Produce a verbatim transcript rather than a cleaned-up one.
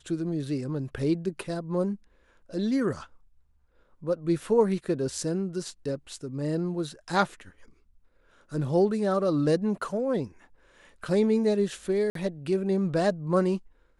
to the museum and paid the cabman a lira. But before he could ascend the steps, the man was after him, and holding out a leaden coin, claiming that his fare had given him bad money